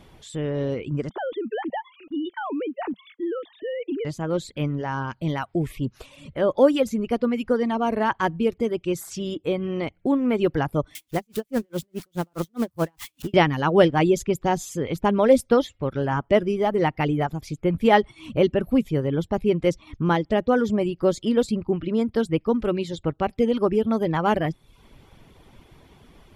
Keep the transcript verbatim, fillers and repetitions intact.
ingresados en la, en la U C I. Eh, hoy el Sindicato Médico de Navarra advierte de que si en un medio plazo la situación de los médicos navarros no mejora, irán a la huelga. Y es que estas, están molestos por la pérdida de la calidad asistencial, el perjuicio de los pacientes, maltrato a los médicos y los incumplimientos de compromisos por parte del Gobierno de Navarra.